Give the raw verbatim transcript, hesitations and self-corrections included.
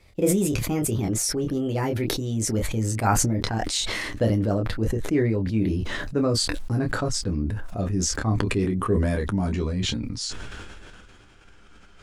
It is easy to fancy him sweeping the ivory keys with his gossamer touch that enveloped with ethereal beauty the most unaccustomed of his complicated chromatic modulations.